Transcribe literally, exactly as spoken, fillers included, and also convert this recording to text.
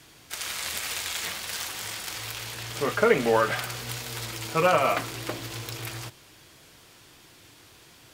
So a cutting board. Ta-da!